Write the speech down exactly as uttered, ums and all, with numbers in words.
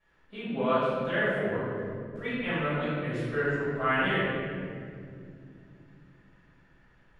He was, therefore, preeminently a spiritual pioneer.